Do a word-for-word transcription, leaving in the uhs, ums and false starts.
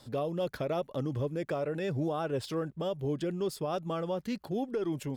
અગાઉના ખરાબ અનુભવને કારણે હું આ રેસ્ટોરન્ટમાં ભોજનનો સ્વાદ માણવાથી ખૂબ ડરું છું.